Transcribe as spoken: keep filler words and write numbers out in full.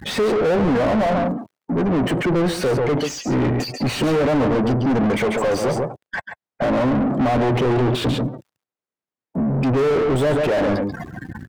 bir şey olmuyor ama dedim ki Türkçe barışsa pek e, işime yaramadı. Gitmedim de çok fazla. Yani onun maliyeti olduğu için. Bir de uzak yani.